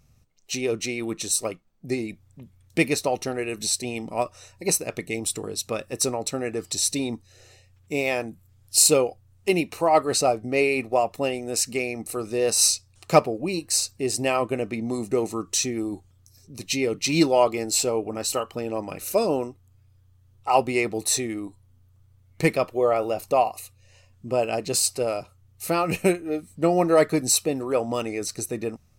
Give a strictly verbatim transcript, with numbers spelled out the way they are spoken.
G O G, which is like the biggest alternative to Steam. I guess the Epic Game Store is, but it's an alternative to Steam. And so any progress I've made while playing this game for this couple weeks is now going to be moved over to the G O G login. So when I start playing on my phone, I'll be able to pick up where I left off. But I just uh, found no wonder I couldn't spend real money is because they didn't